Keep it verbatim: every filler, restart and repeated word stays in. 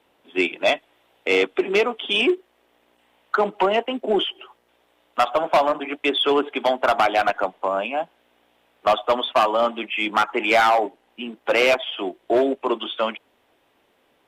dizer, né? É, primeiro que campanha tem custo. Nós estamos falando de pessoas que vão trabalhar na campanha, nós estamos falando de material impresso ou produção de